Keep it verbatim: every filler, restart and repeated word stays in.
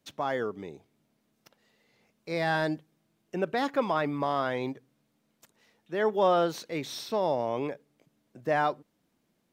inspire me. And in the back of my mind, there was a song that